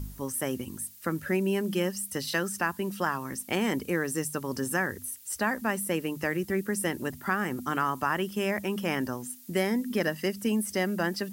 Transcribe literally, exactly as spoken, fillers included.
savings. From premium gifts to show-stopping flowers and irresistible desserts, start by saving thirty-three percent with Prime on all body care and candles. Then get a fifteen-stem bunch of